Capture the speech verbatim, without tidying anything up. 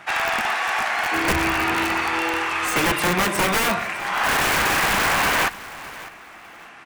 Salut tout le monde, ça va?